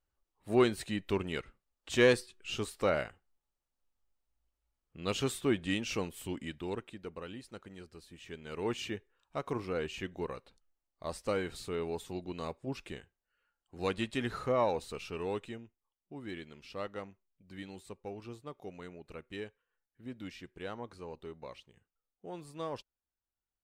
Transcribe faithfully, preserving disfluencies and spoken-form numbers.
Воинский турнир. Часть шестая. На шестой день Шонсу и Дорки добрались наконец до священной рощи, окружающей город. Оставив своего слугу на опушке, владетель хаоса широким, уверенным шагом двинулся по уже знакомой ему тропе, ведущей прямо к Золотой башне. Он знал,